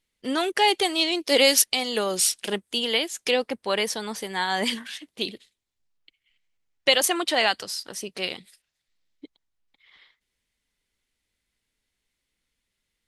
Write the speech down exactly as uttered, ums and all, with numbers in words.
Nunca he tenido interés en los reptiles, creo que por eso no sé nada de los reptiles. Pero sé mucho de gatos, así que